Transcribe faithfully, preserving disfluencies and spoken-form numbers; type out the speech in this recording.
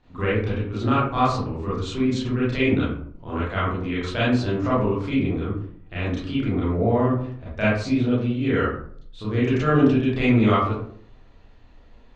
Great that it was not possible for the Swedes to retain them, on account of the expense and trouble of feeding them, and keeping them warm at that season of the year, so they determined to detain the officer.